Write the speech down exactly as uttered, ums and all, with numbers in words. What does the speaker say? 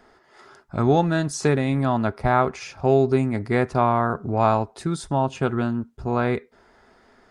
A woman sitting on a couch holding a guitar while two small children play.